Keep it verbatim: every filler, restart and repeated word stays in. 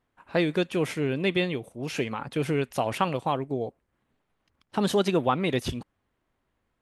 还有一个就是那边有湖水嘛，就是早上的话，如果他们说这个完美的情